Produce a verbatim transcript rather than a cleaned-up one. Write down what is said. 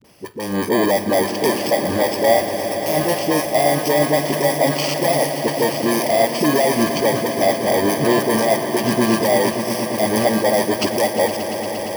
The thing is all I've noticed is something like that. And this week I'm going once again on Skype because we are two ladies trying to pass now. We've moved them up busy busy days and we haven't been able to get us.